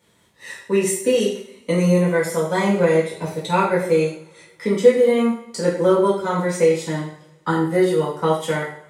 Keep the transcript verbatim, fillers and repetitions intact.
We speak in the universal language of photography, contributing to the global conversation on visual culture.